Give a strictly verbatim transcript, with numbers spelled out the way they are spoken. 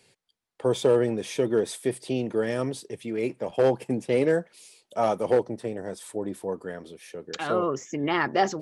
Per serving, the sugar is fifteen grams. If you ate the whole container, uh, the whole container has forty-four grams of sugar. So, oh, snap. That's